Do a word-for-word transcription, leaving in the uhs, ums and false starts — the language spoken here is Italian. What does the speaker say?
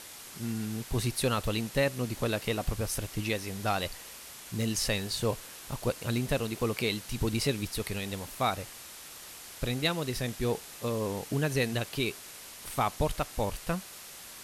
mh, posizionato all'interno di quella che è la propria strategia aziendale, nel senso all'interno di quello che è il tipo di servizio che noi andiamo a fare. Prendiamo ad esempio uh, un'azienda che fa porta a porta